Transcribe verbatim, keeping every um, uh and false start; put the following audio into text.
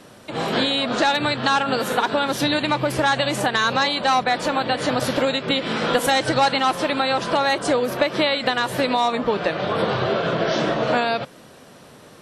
I želimo naravno da se zahvalimo svim ljudima koji su radili sa nama i da obećamo da ćemo se truditi da sledeće godine ostvarimo još to veće uspehe i da nastavimo ovim putem.